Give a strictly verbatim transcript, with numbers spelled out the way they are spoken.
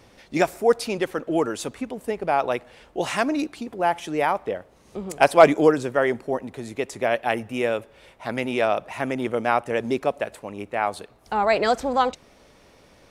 You got fourteen different orders. So people think about like, well, how many people actually out there? Mm-hmm. That's why the orders are very important, because you get to get an idea of how many, uh, how many of them out there that make up that twenty-eight thousand. All right, now let's move on.